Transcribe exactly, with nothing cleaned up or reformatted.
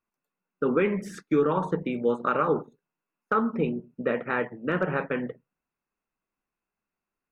The wind's curiosity was aroused, something that had never happened.